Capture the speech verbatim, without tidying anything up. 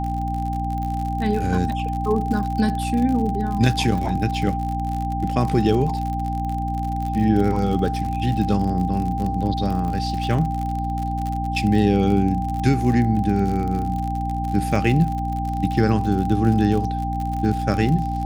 Et euh, tu... yaourt nature ou bien nature, ouais, nature. Tu prends un pot de yaourt, tu, euh, bah, tu le vides dans, dans, dans, dans un récipient, tu mets euh, deux volumes de, de farine, l'équivalent de deux volumes de yaourt de farine,